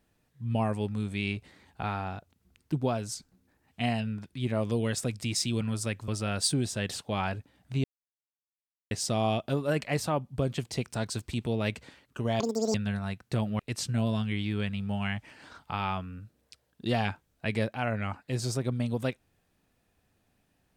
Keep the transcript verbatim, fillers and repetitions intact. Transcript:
Marvel movie uh, was. And, you know, the worst like D C one was like was a uh, Suicide Squad. The I saw like I saw a bunch of TikToks of people like grabbing and they're like, "Don't worry, it's no longer you anymore." Um, yeah, I guess I don't know. It's just like a mingled like